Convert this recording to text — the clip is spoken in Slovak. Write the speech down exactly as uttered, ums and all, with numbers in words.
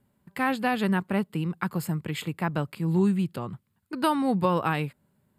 Každá žena predtým, ako sem prišli kabelky Louis Vuitton. K domu bol aj